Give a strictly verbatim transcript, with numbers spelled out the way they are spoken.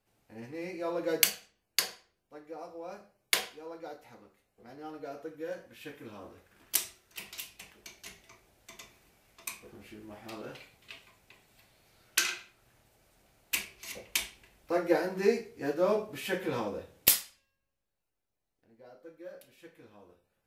هني يلا قاعد طقه اقوى، يلا قاعد تحرك، يعني انا قاعد اطقه بالشكل هذا. نمشي المحاله طقه عندي يا دوب بالشكل هذا، يعني قاعد اطقه بالشكل هذا.